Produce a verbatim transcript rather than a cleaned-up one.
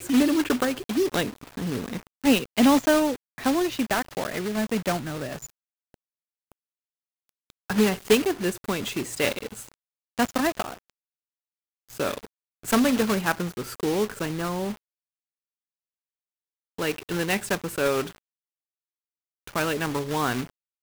mid-winter break, like, anyway. Right, and also, how long is she back for? I realize I don't know this. I mean, I think at this point she stays. That's what I thought. So, something definitely happens with school, because I know, like, in the next episode, Twilight number one,